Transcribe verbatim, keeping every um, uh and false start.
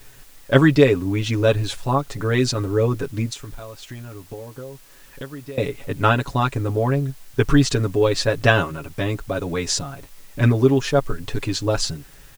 Every day Luigi led his flock to graze on the road that leads from Palestrina to Borgo. Every day, at nine o'clock in the morning, the priest and the boy sat down at a bank by the wayside, and the little shepherd took his lesson.